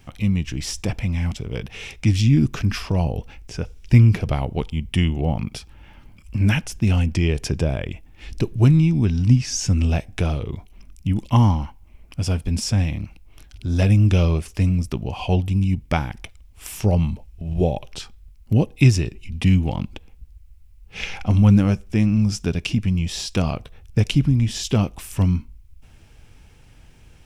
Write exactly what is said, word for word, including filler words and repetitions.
imagery, stepping out of it, gives you control to think about what you do want. And that's the idea today, that when you release and let go, you are, as I've been saying, letting go of things that were holding you back from what? What is it you do want? And when there are things that are keeping you stuck, they're keeping you stuck from